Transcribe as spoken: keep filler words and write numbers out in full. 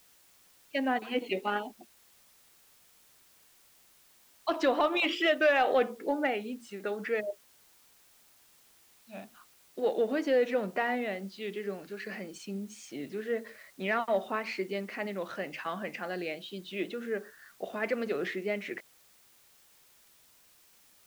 天呐，你也喜欢？哦，《九号密室》对，我我每一集都追。对，我我会觉得这种单元剧，这种就是很新奇，就是你让我花时间看那种很长很长的连续剧，就是我花这么久的时间只